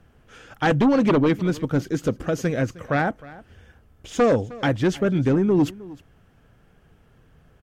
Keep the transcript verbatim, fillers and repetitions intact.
I do want to get away from this because it's depressing as crap. So, I just read in Daily News